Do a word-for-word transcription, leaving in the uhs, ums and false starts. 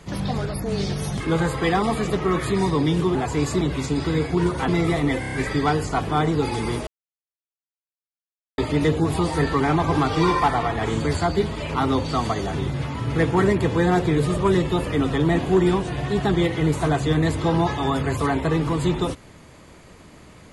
Como los niños. Los esperamos este próximo domingo a las seis y veinticinco de julio a media en el Festival Safari dos mil veinte. El fin de cursos del programa formativo para bailarín versátil Adopta un Bailarín. Recuerden que pueden adquirir sus boletos en Hotel Mercurio y también en instalaciones como o el Restaurante Rinconcito.